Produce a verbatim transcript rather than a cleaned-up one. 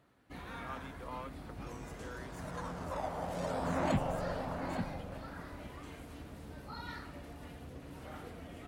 Naughty Dog proposed various forms of